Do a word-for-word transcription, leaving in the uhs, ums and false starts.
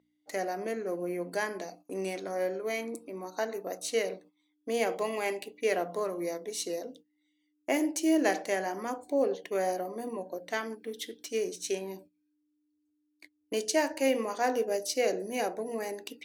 telo me lobo Uganda i ng'e loyo lweny i mwaka alip achiel mia abong'wen ki piero aboro wi abicel, en tye latela ma pol twero me moko tam ducu tye i cinge. Ni chake i mwaka alip achiel mia abong'wen ki